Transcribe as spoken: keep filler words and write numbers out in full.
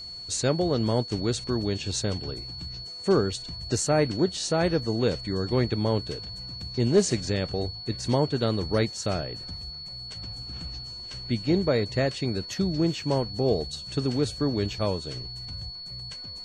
Assemble and mount the Whisper winch assembly. First, decide which side of the lift you are going to mount it. In this example, it's mounted on the right side. Begin by attaching the two winch mount bolts to the Whisper winch housing.